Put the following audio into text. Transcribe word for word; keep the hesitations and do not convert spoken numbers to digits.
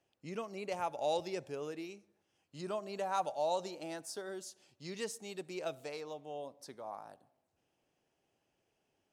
You don't need to have all the ability. You don't need to have all the answers. You just need to be available to God.